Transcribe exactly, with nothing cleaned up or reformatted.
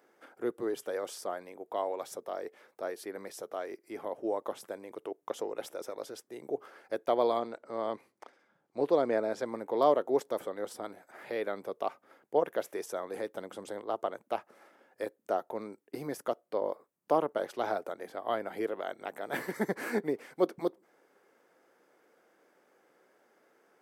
rypyistä jossain niin kuin kaulassa tai, tai silmissä tai ihohuokosten niin kuin tukkosuudesta ja sellaisesta, niin kuin, että tavallaan äh, mulla tulee mieleen semmoinen, kun Laura Gustafsson jossain heidän tota, podcastissa oli heittänyt semmoisen läpän, että, että kun ihmiset katsoo tarpeeksi läheltä, niin se on aina hirveän näköinen. niin, mut, mut,